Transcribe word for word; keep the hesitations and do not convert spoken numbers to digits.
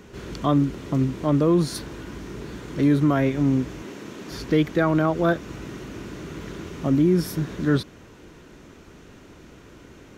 On on on those, I use my um, stake down outlet. On these, there's